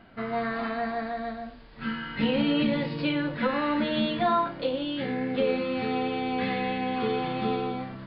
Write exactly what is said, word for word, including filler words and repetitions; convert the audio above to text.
You used to call me your angel.